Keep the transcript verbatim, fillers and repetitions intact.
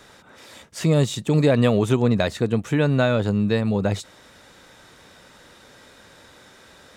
승현 씨, 쫑디 안녕. 옷을 보니 날씨가 좀 풀렸나요 하셨는데 뭐 날씨